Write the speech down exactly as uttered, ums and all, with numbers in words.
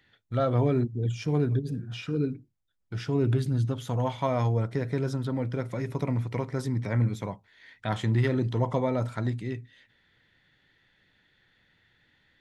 لا هو ال- الشغل البيزنس الشغل الشغل البيزنس ده بصراحة هو كده كده لازم، زي ما قلت لك، في أي فترة من الفترات لازم يتعمل بصراحة. يعني عشان دي هي الانطلاقة بقى اللي هتخليك إيه.